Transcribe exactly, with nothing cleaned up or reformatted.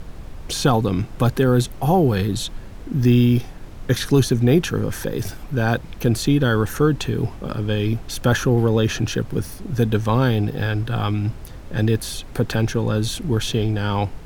seldom, but there is always the exclusive nature of faith, that conceit I referred to, of a special relationship with the divine and um, and its potential, as we're seeing now